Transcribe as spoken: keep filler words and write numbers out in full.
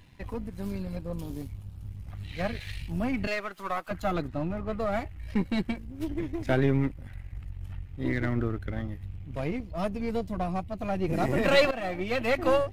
देखो जमीन में दोनों दिन यार, मैं ड्राइवर थोड़ा कच्चा लगता हूँ मेरे को तो है। चलिए एक राउंड और कराएंगे भाई, आदमी तो थोड़ा हाँ पतला दिख रहा है, ड्राइवर है ये देखो।